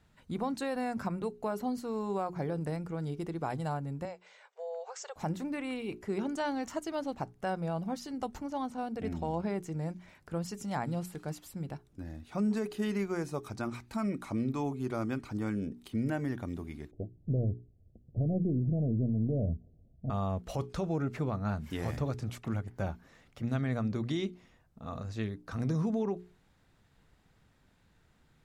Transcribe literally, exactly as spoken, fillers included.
이번 주에는 감독과 선수와 관련된 그런 얘기들이 많이 나왔는데 뭐 확실히 관중들이 그 현장을 찾으면서 봤다면 훨씬 더 풍성한 사연들이 음. 더해지는 그런 시즌이 아니었을까 싶습니다. 네, 현재 K리그에서 가장 핫한 감독이라면 단연 김남일 감독이겠죠. 네, 단하게 이사는 이겼는데 어, 버터볼을 표방한 예. 버터 같은 축구를 하겠다. 김남일 감독이 어, 사실 강등 후보로